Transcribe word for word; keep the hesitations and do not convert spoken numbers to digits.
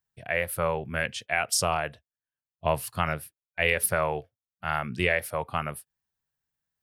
A F L merch outside of kind of A F L, um, the A F L kind of